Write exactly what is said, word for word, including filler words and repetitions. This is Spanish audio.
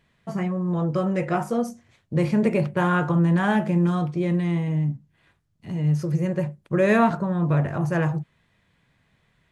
Hay un montón de casos de gente que está condenada que no tiene eh, suficientes pruebas como para, o sea, la